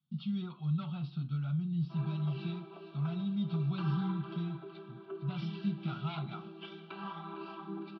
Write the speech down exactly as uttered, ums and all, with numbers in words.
Situé au nord-est de la municipalité, dans la limite voisine qu'est d'Astigarraga.